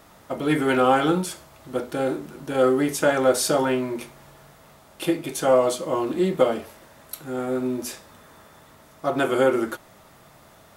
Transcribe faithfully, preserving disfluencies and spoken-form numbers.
I believe they're in Ireland, but they're, they're a retailer selling kit guitars on eBay, and I'd never heard of the